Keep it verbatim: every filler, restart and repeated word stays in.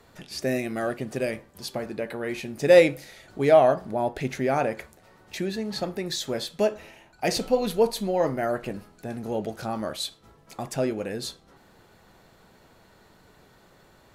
Staying American today, despite the decoration. Today, we are, while patriotic, choosing something Swiss. But I suppose what's more American than global commerce? I'll tell you what is.